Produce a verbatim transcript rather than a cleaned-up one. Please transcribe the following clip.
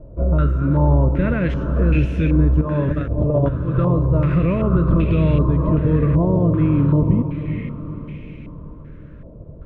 از مادرش ارث نجابت را خدا زهرا به تو داده که برهانی مبین